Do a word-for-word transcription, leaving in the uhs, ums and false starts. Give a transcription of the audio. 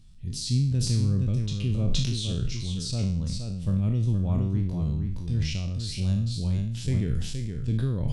It seemed that they were about to give up the search when suddenly, from out of the watery gloom, there shot a slim, white figure, the girl.